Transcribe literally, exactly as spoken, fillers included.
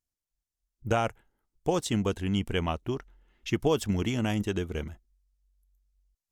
Dar poți îmbătrâni prematur și poți muri înainte de vreme.